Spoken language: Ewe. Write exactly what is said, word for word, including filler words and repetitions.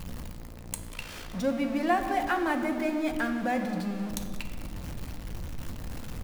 Dzobibi la ƒe amadede nye aŋgbaɖiɖi.